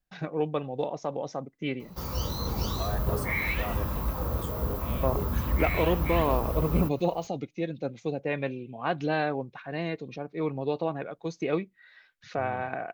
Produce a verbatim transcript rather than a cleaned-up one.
اوروبا الموضوع اصعب واصعب بكتير يعني. اه انت اصلا بتعرف الدراسة في اوروبا اه ايه؟ لا، اوروبا اوروبا الموضوع اصعب بكتير. انت المفروض هتعمل معادله وامتحانات ومش عارف ايه، والموضوع طبعا هيبقى كوستي قوي. ف امم